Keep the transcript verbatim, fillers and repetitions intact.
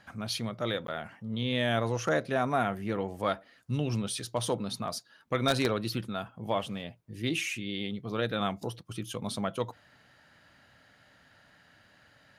Нассима Талеба, не разрушает ли она веру в нужность и способность нас прогнозировать действительно важные вещи и не позволяет ли нам просто пустить все на самотек?